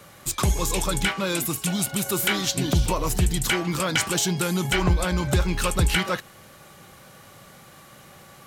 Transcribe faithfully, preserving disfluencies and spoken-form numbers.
Guck, was auch ein Gegner ist, dass du es bist, das seh ich nicht. Du ballerst dir die Drogen rein, sprech in deine Wohnung ein und während grad ein Kita